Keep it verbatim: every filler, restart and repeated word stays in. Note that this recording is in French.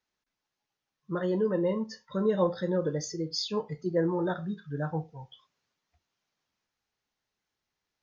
Mariano Manent, premier entraîneur de la sélection, est également l'arbitre de la rencontre.